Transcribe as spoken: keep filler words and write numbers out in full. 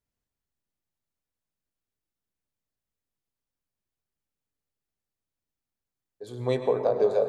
Eso es muy importante, o sea,